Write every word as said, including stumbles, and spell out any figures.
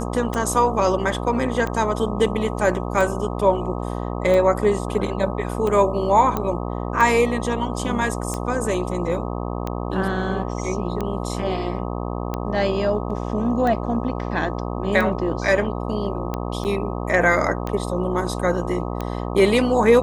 tentar salvá-lo, mas como ele já estava todo debilitado por causa do tombo, é, eu acredito que ele ainda perfurou algum órgão, a ele já não tinha mais o que se fazer, entendeu? Ah, sim. Não tinha. É. Daí o fungo é complicado, meu é um, Deus. Era um fungo que era a questão do machucado dele. E ele morreu